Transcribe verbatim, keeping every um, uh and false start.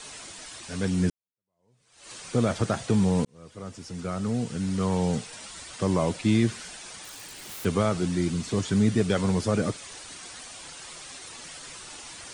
عمل طلع فتح تمه فرانسيس نغانو انه طلعوا كيف الشباب اللي من السوشيال ميديا بيعملوا مصاري اكثر